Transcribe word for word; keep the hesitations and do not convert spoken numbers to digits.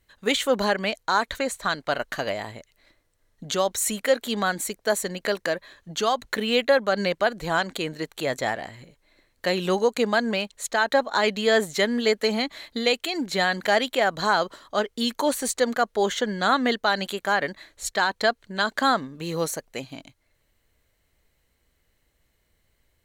विश्व भर में आठवें स्थान पर रखा गया है। जॉब सीकर की मानसिकता से निकलकर जॉब क्रिएटर बनने पर ध्यान केंद्रित किया जा रहा है। कई लोगों के मन में स्टार्टअप आइडियाज जन्म लेते हैं, लेकिन जानकारी के अभाव और इकोसिस्टम का पोषण ना मिल पाने के कारण स्टार्टअप नाकाम भी हो सकते हैं।